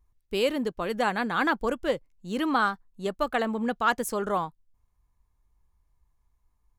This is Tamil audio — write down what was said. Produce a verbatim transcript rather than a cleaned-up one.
பேருந்து பழுதானா நானா பொறுப்பு? இரும்மா, எப்போ கிளம்பும்னு பாத்து சொல்றோம்.